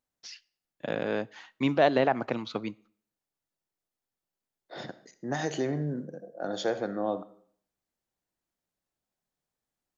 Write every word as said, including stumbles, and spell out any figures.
آه، مين بقى اللي هيلعب مكان المصابين؟ ناحية اليمين أنا شايف إن هو